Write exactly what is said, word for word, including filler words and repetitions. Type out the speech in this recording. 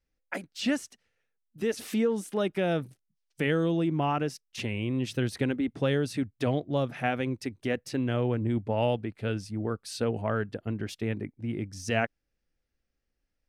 I just, this feels like a fairly modest change. There's going to be players who don't love having to get to know a new ball because you work so hard to understand the exact